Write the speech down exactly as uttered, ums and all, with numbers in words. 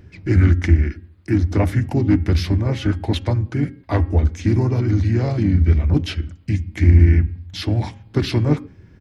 en el que el tráfico de personas es constante a cualquier hora del día y de la noche, y que son personas